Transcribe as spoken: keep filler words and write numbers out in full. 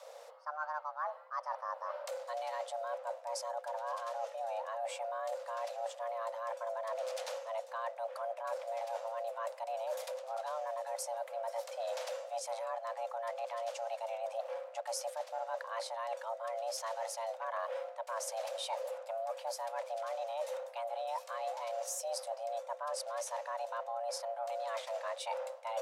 સમગ્ર પવન આચરતા હતા. અન્ય રાજ્યોમાં પગ પેસારો કરવા આરોપીઓએ આયુષ્યમાન કાર્ડ યોજનાને આધાર પણ બનાવી અને કાર્ડનો કોન્ટ્રાક્ટ મેળવ્યો હોવાની વાત કરીને વડગામના નગરસેવકની મદદથી વીસ હજાર નાગરિકોના ડેટાની ચોરી કરી લીધી. જોકે સિફતપૂર્વક આચરાયેલ કૌભાંડની સાયબર સેલ દ્વારા તપાસ થઈ રહી છે. તેમ મુખ્ય સર્વરથી માંડીને કેન્દ્રીય આઈ એન સી સુધીની તપાસમાં સરકારી બાબુઓની સંડોવણીની આશંકા છે.